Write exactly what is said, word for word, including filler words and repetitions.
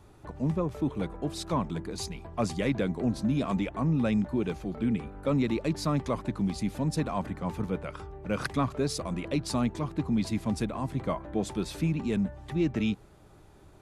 onwelvoeglik of skadelik is nie. As jy dink ons nie aan die aanlyn kode voldoen nie, kan jy die Uitsaai Klagtekommissie van Suid-Afrika verwittig. Rig klagtes aan die Uitsaai Klagtekommissie van Suid-Afrika, posbus vier een twee drie